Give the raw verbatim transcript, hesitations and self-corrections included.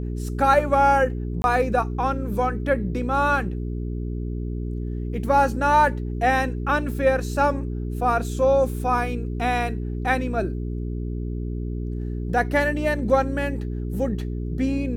skyward by the unwanted demand. It was not an unfair sum for so fine an animal. The Canadian government would be